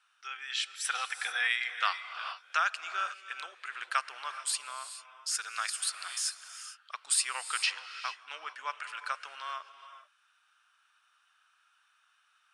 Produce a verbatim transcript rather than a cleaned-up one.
да видиш средата къде е и... Да. Тая книга е много привлекателна, ако си на седемнайсет-осемнайсет. Ако си рокъче. Много е била привлекателна